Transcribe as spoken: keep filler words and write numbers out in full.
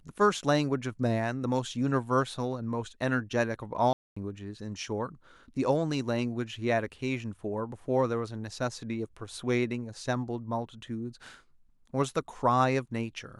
The first language of man, the most universal and most energetic of all languages, in short, the only language he had occasion for before there was a necessity of persuading assembled multitudes, was the cry of nature.